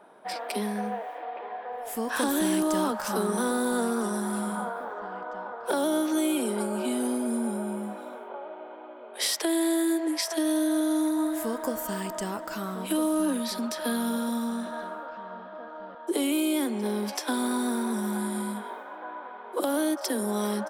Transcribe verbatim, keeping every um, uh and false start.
I walk the line of leaving you. We're standing still. Vocalfy dot com. Yours until the end of time. What do I